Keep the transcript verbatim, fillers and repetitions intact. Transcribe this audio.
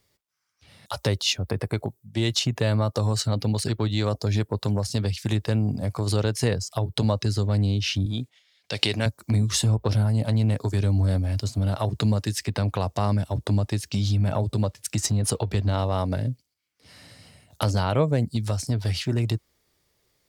A teď, jo, teď tak jako větší téma toho se na to musí podívat, to, že potom vlastně ve chvíli ten jako vzorec je zautomatizovanější, tak jednak my už si ho pořádně ani neuvědomujeme, to znamená automaticky tam klapáme, automaticky jíme, automaticky si něco objednáváme. A zároveň i vlastně ve chvíli, kdy